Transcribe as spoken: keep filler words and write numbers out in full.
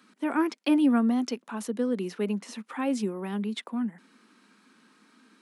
There aren't any romantic possibilities waiting to surprise you around each corner.